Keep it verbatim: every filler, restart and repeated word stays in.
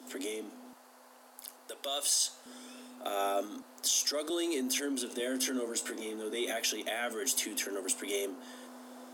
per game. The Buffs, um, struggling in terms of their turnovers per game, though they actually average two turnovers per game.